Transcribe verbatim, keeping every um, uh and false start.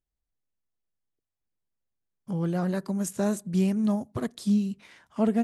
Hola, hola, ¿cómo estás? Bien, ¿no? Por aquí